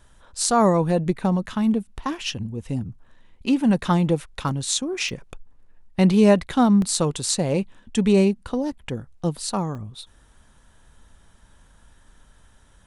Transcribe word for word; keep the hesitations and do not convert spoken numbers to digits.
Sorrow had become a kind of passion with him, even a kind of connoisseurship, and he had come, so to say, to be a collector of sorrows.